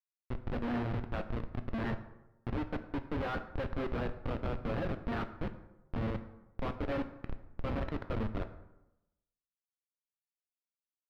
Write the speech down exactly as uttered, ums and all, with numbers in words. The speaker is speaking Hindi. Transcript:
करना है हिसाब से सीखना है, ये सब चीजें याद करके जो है थोड़ा जो है अपने आप को कॉन्फिडेंस बनना ठीक करूंगा।